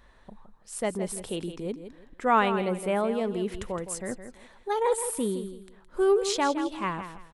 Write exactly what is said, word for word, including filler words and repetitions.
said Miss Katydid, drawing an azalea leaf towards her. "Let us see. Whom shall we have?